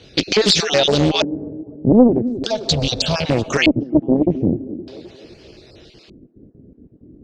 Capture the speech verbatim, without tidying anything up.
Israel in what we would expect to be a time of great